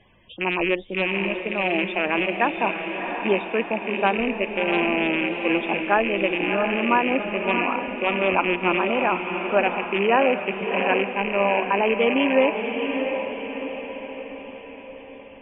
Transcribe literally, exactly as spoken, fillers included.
son más mayores y los niños que no salgan de casa, y estoy conjuntamente con, con los alcaldes de Gruñón y Humanes, pues bueno, actuando de la misma manera. Todas las actividades que se están realizando al aire libre